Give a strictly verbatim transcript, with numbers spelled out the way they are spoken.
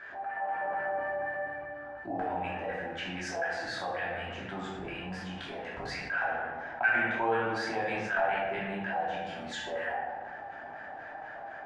O homem deve utilizar-se sobriamente dos bens de que é depositado, habituando-se a visar a eternidade que o espera.